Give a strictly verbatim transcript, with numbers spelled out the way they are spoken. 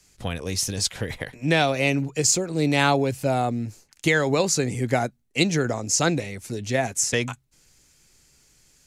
point, at least in his career. No, and certainly now with um, Garrett Wilson, who got injured on Sunday for the Jets. Big.